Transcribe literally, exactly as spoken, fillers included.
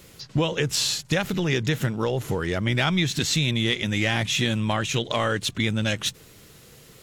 Well, it's definitely a different role for you. I mean, I'm used to seeing you in the action, martial arts, being the next